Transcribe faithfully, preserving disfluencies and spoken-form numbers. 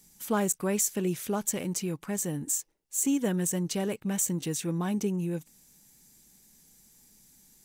Flies gracefully flutter into your presence. See them as angelic messengers reminding you of